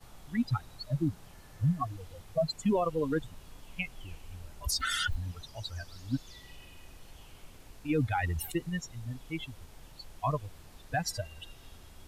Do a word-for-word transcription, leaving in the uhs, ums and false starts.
Three titles every week, one audiobook, plus two Audible originals you can't hear anywhere else. Members also have unlimited video-guided fitness and meditation programs, Audible bestsellers,